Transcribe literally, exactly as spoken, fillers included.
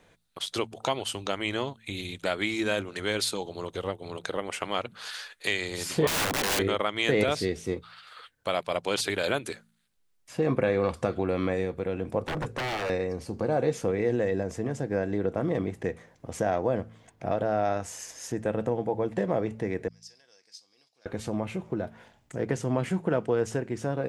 nosotros buscamos un camino y la vida, el universo, como lo querra- como lo querramos llamar, eh, nos Sí, va poniendo sí, herramientas sí, sí. para, para poder seguir adelante. Siempre hay un obstáculo en medio, pero lo importante está en superar eso y es la, la enseñanza que da el libro también, ¿viste? O sea, bueno, ahora si te retomo un poco el tema, ¿viste? Que te mencioné lo de queso minúscula, queso mayúscula. El queso mayúscula puede ser quizás